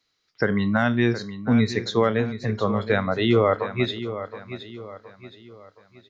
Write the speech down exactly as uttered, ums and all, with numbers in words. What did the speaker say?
Terminales unisexuales en tonos de amarillo a rojizo.